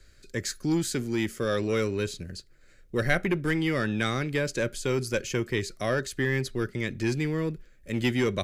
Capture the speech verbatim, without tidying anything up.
exclusively for our loyal listeners. We're happy to bring you our non-guest episodes that showcase our experience working at Disney World and give you a